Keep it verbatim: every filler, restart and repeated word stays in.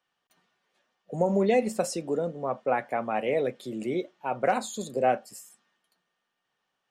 Uma mulher está segurando uma placa amarela que lê abraços grátis.